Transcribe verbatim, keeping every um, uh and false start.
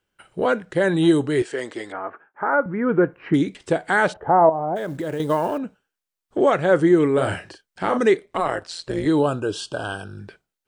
What can you be thinking of? Have you the cheek to ask how I am getting on? What have you learnt? How many arts do you understand?